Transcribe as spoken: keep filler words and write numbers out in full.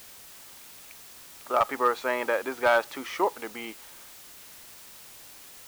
A lot of people are saying that this guy is too short to be